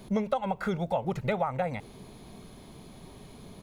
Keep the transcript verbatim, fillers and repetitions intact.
มึงต้องเอามาคืนกูก่อนกูถึงได้วางได้ไง